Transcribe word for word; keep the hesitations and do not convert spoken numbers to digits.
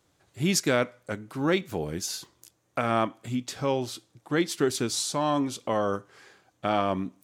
He's got a great voice. Um, he tells great stories. His songs are um,